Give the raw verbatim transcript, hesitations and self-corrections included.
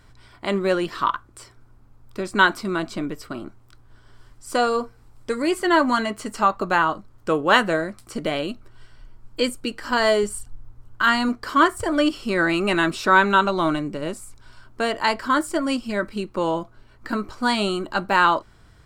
and really hot. There's not too much in between. So the reason I wanted to talk about the weather today is because I'm constantly hearing, and I'm sure I'm not alone in this, but I constantly hear people complain about